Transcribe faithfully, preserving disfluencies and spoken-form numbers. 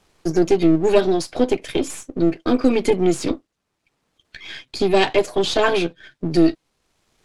se doter d'une gouvernance protectrice, donc un comité de mission, qui va être en charge de